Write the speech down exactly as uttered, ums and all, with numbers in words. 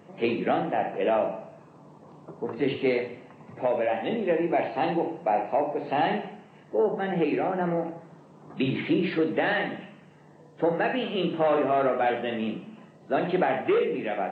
حیران در اله گفتش که پا برهنه میروی بر سنگ و بر خاک و سنگ. گفت من حیرانم و بیخیش و دنگ، تو مبین این پایها را بر زمین، زان که بر دل میرود